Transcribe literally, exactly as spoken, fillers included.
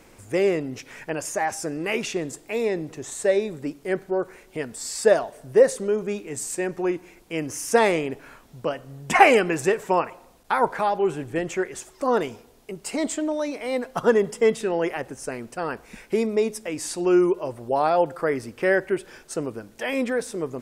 revenge and assassinations and to save the emperor himself. This movie is simply insane, but damn is it funny. Our cobbler's adventure is funny, intentionally and unintentionally at the same time. He meets a slew of wild, crazy characters, some of them dangerous, some of them